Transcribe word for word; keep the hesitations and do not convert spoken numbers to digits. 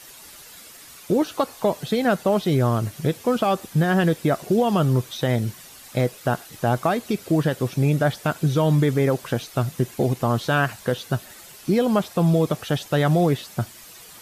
Uskotko sinä tosiaan, nyt kun sä oot nähnyt ja huomannut sen, että tämä kaikki kusetus niin tästä zombiviruksesta, nyt puhutaan sähköstä, ilmastonmuutoksesta ja muista,